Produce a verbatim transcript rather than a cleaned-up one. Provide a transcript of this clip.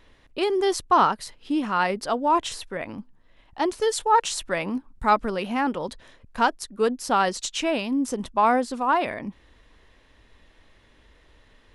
In this box, he hides a watch spring, and this watch spring, properly handled, cuts good-sized chains and bars of iron.